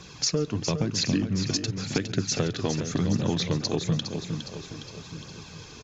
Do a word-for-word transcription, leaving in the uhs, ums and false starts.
Zeit- und Arbeitsleben ist der perfekte Zeitraum für einen Auslandsaufenthalt.